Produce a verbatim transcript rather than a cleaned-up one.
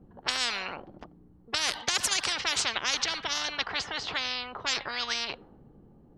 Um, but that's my confession. I jump on the Christmas train quite early